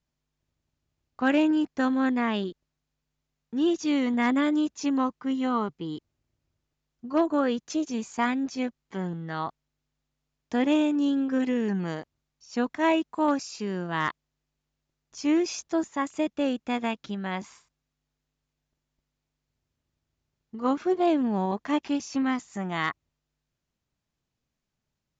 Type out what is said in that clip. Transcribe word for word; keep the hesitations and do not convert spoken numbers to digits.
これに伴い、にじゅうしちにち木曜日、ごごいちじさんじゅっぷんのトレーニングルーム初回講習は中止とさせていただきます。ご不便をおかけしますが、